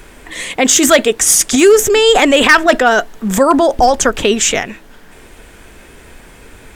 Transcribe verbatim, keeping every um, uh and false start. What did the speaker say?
And she's like, excuse me? And they have like a verbal altercation.